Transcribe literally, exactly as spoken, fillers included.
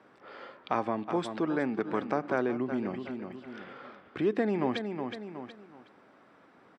Avamposturile îndepărtate ale lumii noi. Prietenii noștri